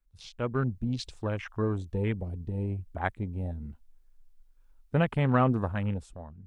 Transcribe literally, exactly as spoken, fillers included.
The stubborn beast flesh grows day by day back again. Then I came round to the hyena swarm.